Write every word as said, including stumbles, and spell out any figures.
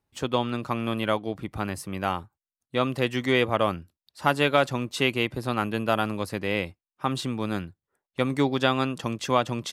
기초도 없는 강론이라고 비판했습니다. 염 대주교의 발언, 사제가 정치에 개입해선 안 된다라는 것에 대해 함 신부는 염 교구장은 정치와 정치